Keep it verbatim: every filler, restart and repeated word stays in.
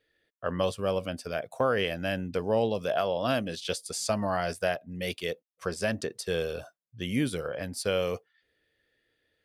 are most relevant to that query. And then the role of the L L M is just to summarize that and make it, present it to the user. And so